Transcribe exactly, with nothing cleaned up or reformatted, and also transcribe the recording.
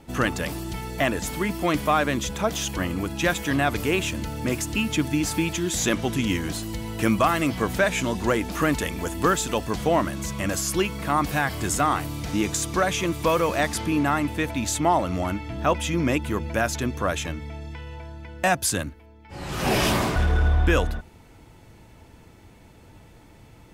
printing. And its three point five inch touchscreen with gesture navigation makes each of these features simple to use. Combining professional-grade printing with versatile performance and a sleek, compact design, the Expression Photo X P nine fifty Small-in-One helps you make your best impression. Epson. Built